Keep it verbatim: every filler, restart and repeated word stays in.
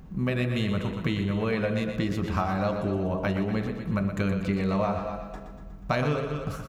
ไม่ได้มีมาทุกปีนะเว้ยแล้วนี่ปีสุดท้ายแล้วกูอายุไม่มันเกินเกณฑ์แล้วว่ะไปเถอะ